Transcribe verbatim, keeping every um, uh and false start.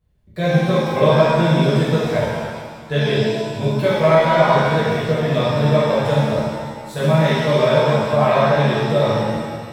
ଏକାଧିକ ଖଳବାଦ୍ୟ ନିୟୋଜିତ ଥାଏ, ତେବେ ମୁଖ୍ୟ କଳାକାର ଆଉଥରେ ଗୀତଟି ନ ଧରିବା ପର୍ଯ୍ୟନ୍ତ ସେମାନେ ଏକ ଲୟବଦ୍ଧ ଆଳାପରେ ଲିପ୍ତ ରହନ୍ତି।